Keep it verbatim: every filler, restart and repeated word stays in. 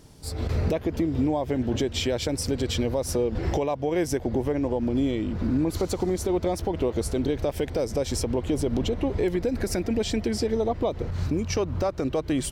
Dacă timp nu avem buget și așa înțelege cineva să colaboreze cu Guvernul României, în speță cu Ministerul Transporturilor, că suntem direct afectați, da, și să blocheze bugetul, evident că se întâmplă și întârzierile la plată. Niciodată în toată istoria